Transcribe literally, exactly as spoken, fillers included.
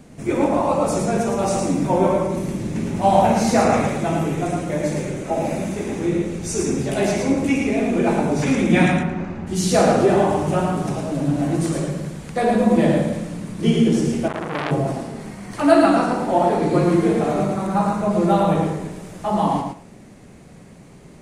有冇把握到形态超它是你够用？哦，很下来，让你刚刚讲起来，哦，这个可以试一下。哎，是讲这个为了好心物件，一下来就好，咱咱咱咱去吹。但是目前你的是几大多？啊，咱哪个哦，这个关键对，哪个哪个哪个不孬的，啊嘛。